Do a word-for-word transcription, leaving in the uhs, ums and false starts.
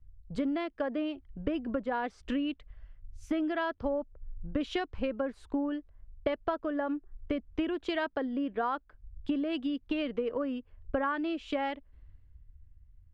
जि'न्नै कदें बिग बजार street, Singarathope, bishop Haber school, Teppakulam ते तिरुचिरापल्ली राक किले गी घेरदे होई पराने शैह्‌र